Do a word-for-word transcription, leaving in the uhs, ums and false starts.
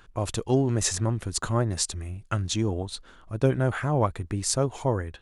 After all Missus Mumford's kindness to me, and yours, I don't know how I could be so horrid.